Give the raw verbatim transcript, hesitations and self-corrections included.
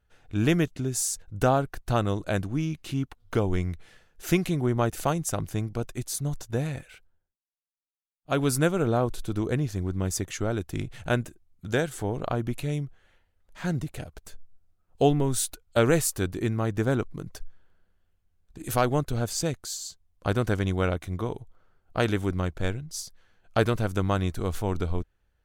Limitless, dark tunnel, and we keep going, thinking we might find something, but it's not there. I was never allowed to do anything with my sexuality, and therefore I became handicapped, almost arrested in my development. If I want to have sex, I don't have anywhere I can go. I live with my parents. I don't have the money to afford a hotel.